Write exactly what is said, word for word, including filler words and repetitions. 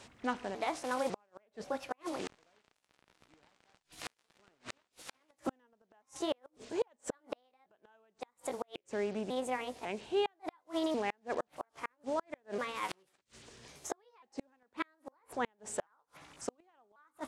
Nothing. Yes, and we bought a just which family. Going on to the best too. We had some data, but no adjusted weights or E B Ds or anything. And he ended up weaning lambs that were four pounds lighter than my average. So we had two hundred pounds less lamb to sell. So we had a loss of